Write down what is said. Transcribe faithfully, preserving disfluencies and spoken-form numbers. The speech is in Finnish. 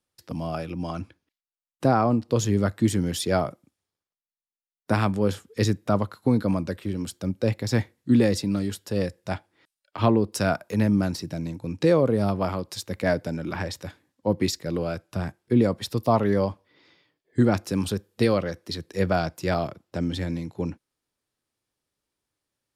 maailmaan? Tämä on tosi hyvä kysymys ja tähän voisi esittää vaikka kuinka monta kysymystä, mutta ehkä se yleisin on just se, että haluat sä enemmän sitä niin kuin teoriaa vai haluat sitä käytännönläheistä opiskelua, että yliopisto tarjoaa hyvät semmoiset teoreettiset eväät ja tämmöisiä niin kuin